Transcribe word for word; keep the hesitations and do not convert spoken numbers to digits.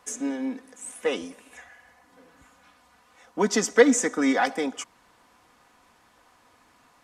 faith, which is basically, I think,